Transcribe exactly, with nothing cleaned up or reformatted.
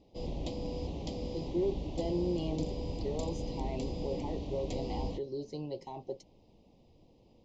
The group, then named Girls' Tyme, were heartbroken after losing the competition.